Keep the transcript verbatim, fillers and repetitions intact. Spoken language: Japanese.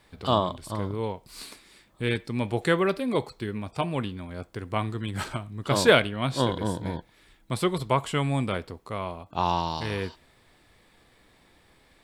と思うんですけど、えーとまあ、ボキャブラ天国っていう、まあ、タモリのやってる番組が昔ありましてですね、うんうんうんまあ、それこそ爆笑問題とかあ、えー